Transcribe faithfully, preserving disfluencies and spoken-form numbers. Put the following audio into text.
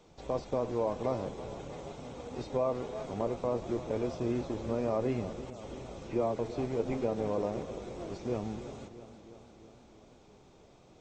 आसपास का जो आंकड़ा है, इस बार हमारे पास जो पहले से ही सूचनाएं आ रही हैं, ये आठ सौ से भी अधिक जाने वाला है, इसलिए हम